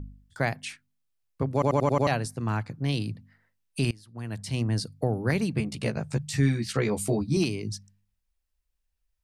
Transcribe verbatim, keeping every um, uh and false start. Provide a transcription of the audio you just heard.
scratch. But what, what, what, what does the market need is when a team has already been together for two, three or four years,